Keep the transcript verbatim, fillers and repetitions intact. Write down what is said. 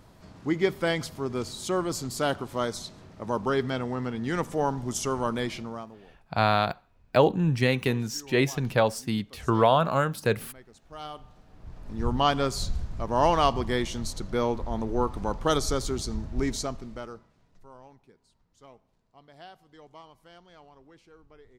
We give thanks for the service and sacrifice of our brave men and women in uniform who serve our nation around the world. Uh, Elgton Jenkins, Jason Kelsey, Teron Armstead. Make us proud, and you remind us of our own obligations to build on the work of our predecessors and leave something better for our own kids. So, on behalf of the Obama family, I want to wish everybody a